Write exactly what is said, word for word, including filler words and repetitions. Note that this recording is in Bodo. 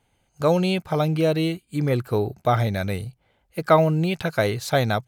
गावनि फालांगियारि इ-मेलखौ बाहायनानै एकाउन्टनि थाखाय साइन आप